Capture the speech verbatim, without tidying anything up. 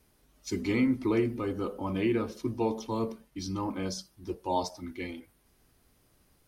The game played by the Oneida Football Club is known as the Boston Game.